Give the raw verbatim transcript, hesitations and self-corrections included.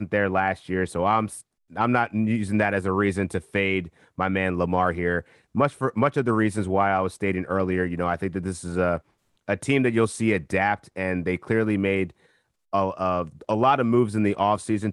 there last year, so I'm I'm not using that as a reason to fade my man Lamar here. Much for much of the reasons why I was stating earlier, you know, I think that this is a a team that you'll see adapt, and they clearly made a, a, a lot of moves in the offseason